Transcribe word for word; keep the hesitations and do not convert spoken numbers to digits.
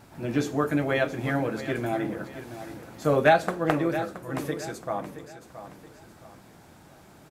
And they're just working their way up in here, and we'll just get them out of here. So that's what we're going to do with her. We're going to fix this problem.